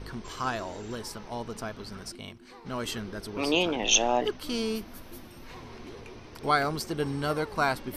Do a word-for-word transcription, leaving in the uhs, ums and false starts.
compile a list of all the typos in this game. No, I shouldn't. That's a waste of time. Okay. Wow, I almost did another class before.